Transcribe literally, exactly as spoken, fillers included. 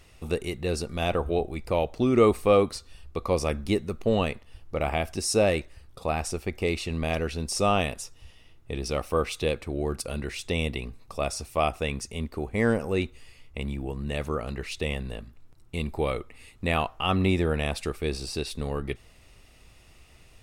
that it doesn't matter what we call Pluto, folks, because I get the point. But I have to say, classification matters in science. It is our first step towards understanding. Classify things incoherently, and you will never understand them. End quote. Now, I'm neither an astrophysicist nor a